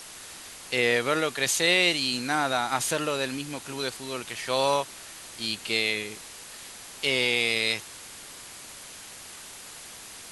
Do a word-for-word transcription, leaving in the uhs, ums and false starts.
eh, verlo crecer y nada, hacerlo del mismo club de fútbol que yo y que eh,